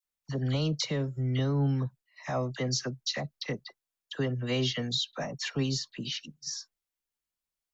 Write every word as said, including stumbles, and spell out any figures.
The native Noom have been subjected to invasions by three species.